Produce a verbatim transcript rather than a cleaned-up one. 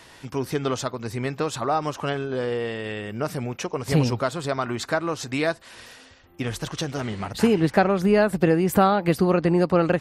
produciendo los acontecimientos. Hablábamos con él eh, no hace mucho, conocíamos sí. su caso, se llama Luis Carlos Díaz y nos está escuchando también Marta. Sí, Luis Carlos Díaz, periodista que estuvo retenido por el régimen